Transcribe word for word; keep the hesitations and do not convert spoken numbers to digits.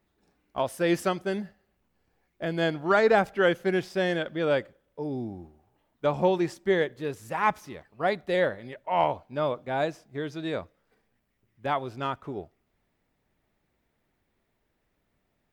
I'll say something, and then right after I finish saying it, I'll be like, oh, the Holy Spirit just zaps you right there. And you, oh, no, guys, here's the deal. That was not cool.